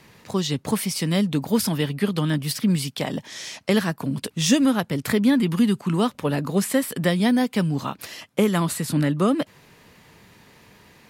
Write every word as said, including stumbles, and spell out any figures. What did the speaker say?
Projet professionnel de grosse envergure dans l'industrie musicale. Elle raconte « Je me rappelle très bien des bruits de couloir pour la grossesse d'Aya Nakamura. Elle a lancé son album.